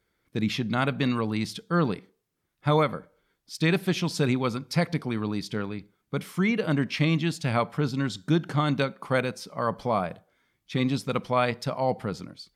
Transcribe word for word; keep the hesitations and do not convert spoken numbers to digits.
that he should not have been released early. However, state officials said he wasn't technically released early, but freed under changes to how prisoners' good conduct credits are applied, changes that apply to all prisoners.